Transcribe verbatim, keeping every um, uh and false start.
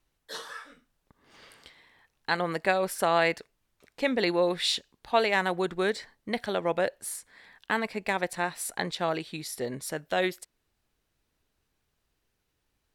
And on the girls' side, Kimberly Walsh, Pollyanna Woodward, Nicola Roberts, Annika Gavitas and Charlie Houston. So those